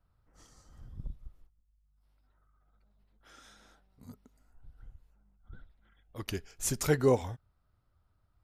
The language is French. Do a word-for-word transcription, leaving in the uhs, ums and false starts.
Ok, c'est très gore, hein.